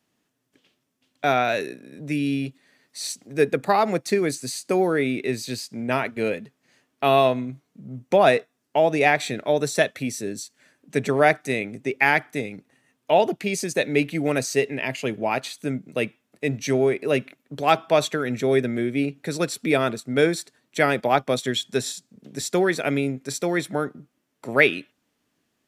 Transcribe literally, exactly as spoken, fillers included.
Uh, the the the problem with two is the story is just not good. Um, but all the action, all the set pieces, the directing, the acting, all the pieces that make you want to sit and actually watch them, like enjoy, like blockbuster, enjoy the movie. Because let's be honest, most giant blockbusters, the the stories, I mean, the stories weren't great.